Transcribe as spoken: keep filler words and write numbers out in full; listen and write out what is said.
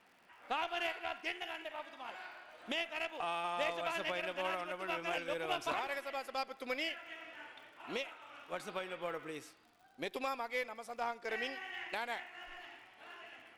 කාමරයකට දෙන්න ගන්න එපා පුතුමාලා. මේ කරපු දේශපාලන point board honorable member Veeravansa. ආරක සභා සභාපතිතුමනි මේ what's the point board please. මෙතුමා මගේ නම සඳහන් කරමින් නෑ නෑ